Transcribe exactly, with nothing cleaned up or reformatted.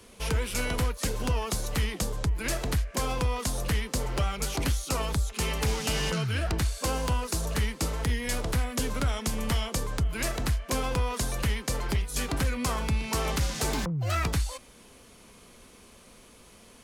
Животик плоский, две полоски, баночки соски. У нее две полоски, и это не драма. Две полоски, ты теперь мама.